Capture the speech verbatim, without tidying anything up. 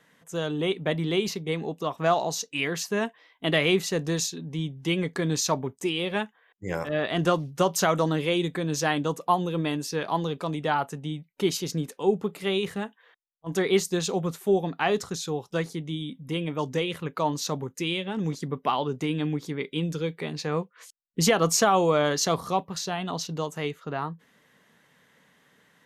Uh, le- bij die lasergame opdracht wel als eerste. En daar heeft ze dus die dingen kunnen saboteren. Ja. Uh, en dat, dat zou dan een reden kunnen zijn dat andere mensen, andere kandidaten, die kistjes niet open kregen. Want er is dus op het forum uitgezocht dat je die dingen wel degelijk kan saboteren. Dan moet je bepaalde dingen moet je weer indrukken en zo. Dus ja, dat zou, uh, zou grappig zijn als ze dat heeft gedaan.